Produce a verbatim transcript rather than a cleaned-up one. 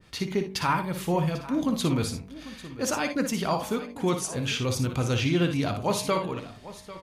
Ticket Tage vorher buchen zu müssen. Es eignet sich auch für kurzentschlossene Passagiere, die ab Rostock oder